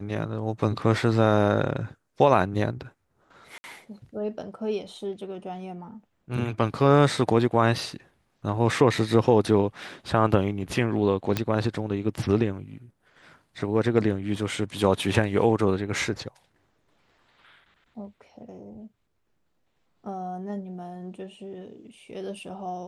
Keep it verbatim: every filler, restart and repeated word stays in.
念的，我本科是在波兰念的。所以本科也是这个专业吗？嗯，本科是国际关系，然后硕士之后就相当于你进入了国际关系中的一个子领域，只不过这个领域就是比较局限于欧洲的这个视角。OK，呃，那你们就是学的时候